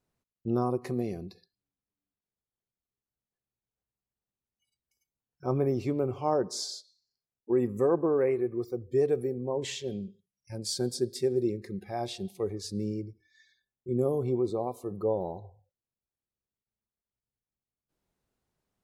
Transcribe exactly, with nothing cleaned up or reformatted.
not a command. How many human hearts reverberated with a bit of emotion and sensitivity and compassion for his need? We know he was offered gall.